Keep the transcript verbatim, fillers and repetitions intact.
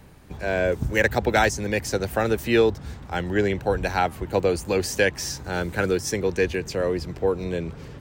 Uh, we had a couple guys in the mix at the front of the field. Um, really important to have, we call those low sticks. Um, kind of those single digits are always important, and